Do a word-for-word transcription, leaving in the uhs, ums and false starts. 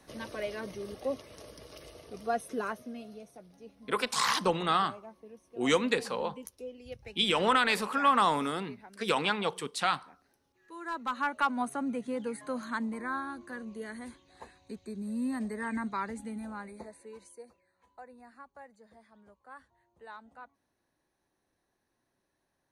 रखना पड़ेगा जूल को। तो बस लास्ट में ये सब्जी 이렇게 다 너무나 오염돼서 이 영혼 안에서 흘러나오는 그 영향력조차 पूरा बाहर का मौसम देखिए दोस्तों, अंधेरा कर दिया है, इतनी अंधेरा ना बारिश देने वाली है फिर से। और यहाँ पर जो है हम लोग का प्लाम का